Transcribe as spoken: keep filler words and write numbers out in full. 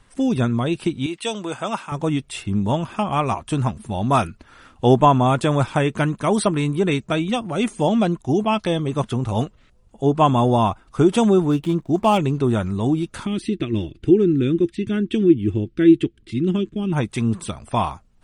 夫人米歇爾將會響下個月前往克阿拿進行訪問。奧巴馬將會係近九十年以嚟第一位訪問古巴嘅美國總統。奧巴馬話佢將會會見古巴領導人魯爾卡斯特羅，討論兩國之間將會如何繼續展開關係正常化。